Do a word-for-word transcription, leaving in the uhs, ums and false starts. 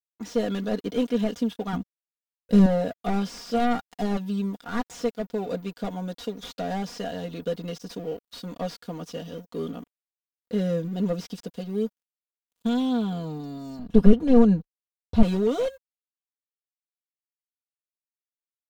serien, men et enkelt halvtimesprogram. Øh, og så er vi ret sikre på, at vi kommer med to større serier i løbet af de næste to år, som også kommer til at have gåden om. Øh, men hvor vi skifter periode. Hmm. Du kan ikke nævne perioden?